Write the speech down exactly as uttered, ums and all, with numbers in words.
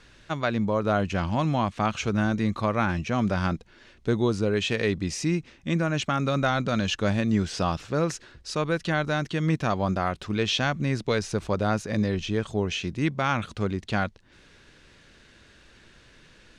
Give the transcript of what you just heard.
اولین بار در جهان موفق شدند این کار را انجام دهند. به گزارش ای بی سی، این دانشمندان در دانشگاه نیو ساوت ولز ثابت کردند که می توان در طول شب نیز با استفاده از انرژی خورشیدی برق تولید کرد.